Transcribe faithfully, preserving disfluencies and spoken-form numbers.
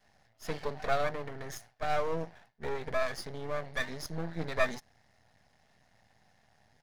se encontraban en un estado de degradación y vandalismo generalizado.